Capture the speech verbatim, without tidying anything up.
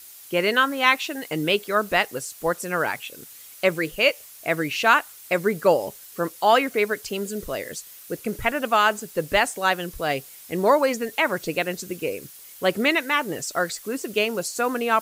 Get in on the action and make your bet with Sports Interaction. Every hit, every shot, every goal from all your favorite teams and players. With competitive odds, the best live in play, and more ways than ever to get into the game. Like Minute Madness, our exclusive game with so many opportunities.